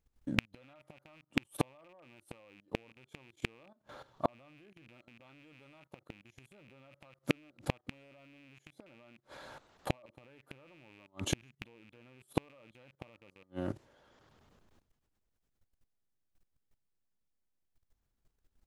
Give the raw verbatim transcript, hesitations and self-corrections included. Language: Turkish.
döner takan ustalar var mesela, orada çalışıyorlar. Adam diyor ki ben diyor döner takıyorum. Düşünsene, döner taktığını, takmayı öğrendiğini düşünsene. Ben pa- parayı kırarım o zaman. Çünkü do- döner ustaları acayip para kazanıyor.